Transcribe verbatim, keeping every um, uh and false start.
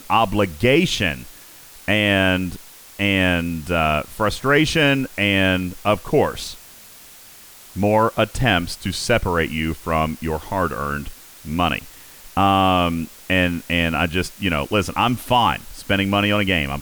obligation and and uh, frustration and, of course, more attempts to separate you from your hard-earned money. Um, and and I just, you know, listen, I'm fine spending money on a game. I'm